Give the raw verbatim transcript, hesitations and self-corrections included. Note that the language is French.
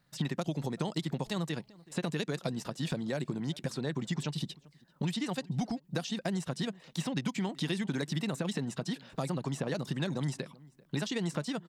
s'il n'était pas trop compromettant et qu'il comportait un intérêt. Cet intérêt peut être administratif, familial, économique, personnel, politique ou scientifique. On utilise en fait beaucoup d'archives administratives qui sont des documents qui résultent de l'activité d'un service administratif, par exemple d'un commissariat, d'un tribunal ou d'un ministère. Les archives administratives